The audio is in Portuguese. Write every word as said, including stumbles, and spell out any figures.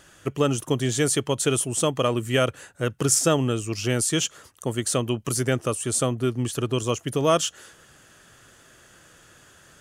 Planos de contingência pode ser a solução para aliviar a pressão nas urgências. Convicção do presidente da Associação de Administradores Hospitalares.